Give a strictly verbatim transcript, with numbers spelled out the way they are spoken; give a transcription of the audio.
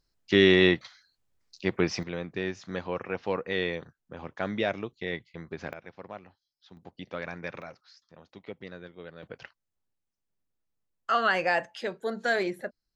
que, que pues simplemente es mejor, refor- eh, mejor cambiarlo que, que empezar a reformarlo. Es un poquito a grandes rasgos. Digamos, ¿tú qué opinas del gobierno de Petro? Oh my God, qué punto de vista